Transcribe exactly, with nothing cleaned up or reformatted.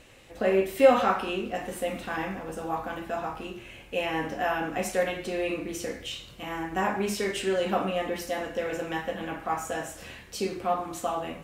I played field hockey at the same time. I was a walk-on in field hockey, and um, I started doing research. And that research really helped me understand that there was a method and a process to problem solving.